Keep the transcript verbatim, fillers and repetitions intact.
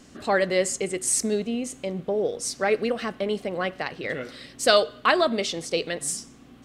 part of this is it's smoothies in bowls, right? We don't have anything like that here. Right. So I love mission statements.